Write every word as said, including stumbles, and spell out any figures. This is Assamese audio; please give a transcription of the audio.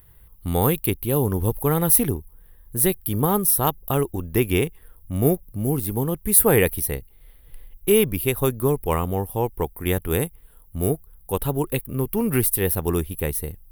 মই কেতিয়াও অনুভৱ কৰা নাছিলো যে কিমান চাপ আৰু উদ্বেগে মোক মোৰ জীৱনত পিছুৱাই ৰাখিছে। এই বিশেষজ্ঞৰ পৰামৰ্শৰ প্ৰক্ৰিয়াটোৱে মোক কথাবোৰ এক নতুন দৃষ্টিৰে চাবলৈ শিকাইছে।